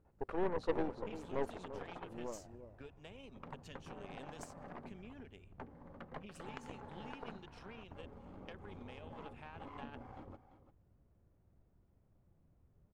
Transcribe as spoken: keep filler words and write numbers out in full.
The clearness of evening is losing a dream of his good name, potentially, in this community. He's leaving, leaving the dream that every male would have had in that